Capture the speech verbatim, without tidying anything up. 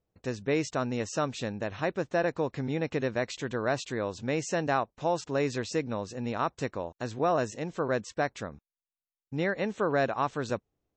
is based on the assumption that hypothetical communicative extraterrestrials may send out pulsed laser signals in the optical, as well as infrared spectrum. Near-infrared offers a